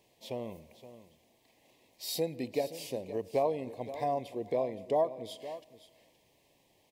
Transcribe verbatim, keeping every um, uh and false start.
Sin begets sin. Rebellion compounds rebellion. Darkness